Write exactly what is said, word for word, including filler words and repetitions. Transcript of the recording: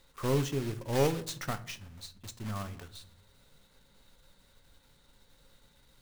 Croatia, with all its attractions, is denied us.